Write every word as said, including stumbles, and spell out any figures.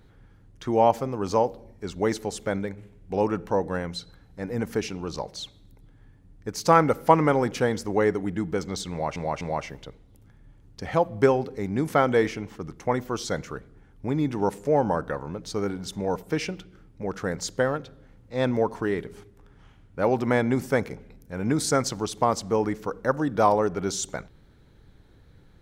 Too often, the result is wasteful spending, bloated programs, and inefficient results. It's time to fundamentally change the way that we do business in Washington. To help build a new foundation for the twenty-first century, we need to reform our government so that it is more efficient, more transparent, and more creative. That will demand new thinking and a new sense of responsibility for every dollar that is spent.